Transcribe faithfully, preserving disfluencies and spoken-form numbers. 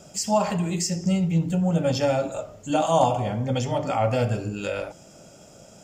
إكس واحد و إكس اثنين بينتموا لمجال ل R، يعني لمجموعة الأعداد